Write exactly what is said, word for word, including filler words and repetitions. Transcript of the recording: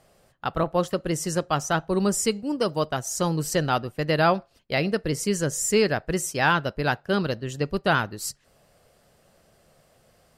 A proposta precisa passar por uma segunda votação no Senado Federal e ainda precisa ser apreciada pela Câmara dos Deputados.